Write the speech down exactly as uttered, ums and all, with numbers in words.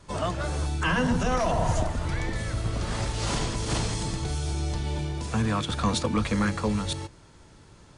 And they're off. Maybe I just can't stop looking around corners.